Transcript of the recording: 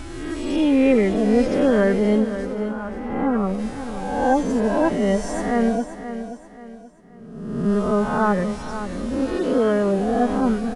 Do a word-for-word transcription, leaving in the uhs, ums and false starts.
and